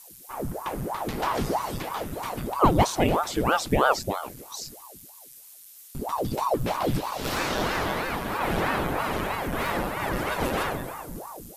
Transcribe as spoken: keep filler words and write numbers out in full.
You're listening to S B S News.